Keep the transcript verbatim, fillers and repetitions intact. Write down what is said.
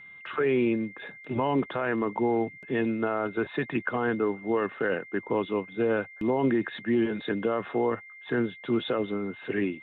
trained long time ago in uh, the city kind of warfare because of their long experience in Darfur since two thousand three.